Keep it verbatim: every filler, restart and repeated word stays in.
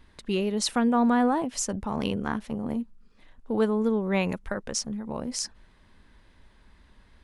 "To be Ada's friend all my life," said Pauline laughingly, but with a little ring of purpose in her voice.